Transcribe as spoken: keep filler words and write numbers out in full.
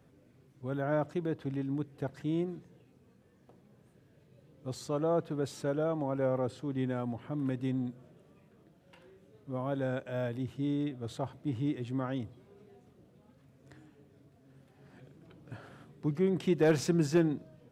والعاقبة للمتقين والصلاة والسلام على رسولنا محمد وعلى آله وصحbihi ecmaîn. Bugünkü dersimizin